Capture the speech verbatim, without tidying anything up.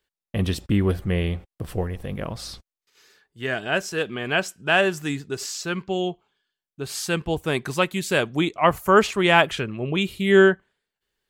and just be with me before anything else. Yeah, that's it, man. That's that is the the simple the simple thing. Because like you said, we our first reaction when we hear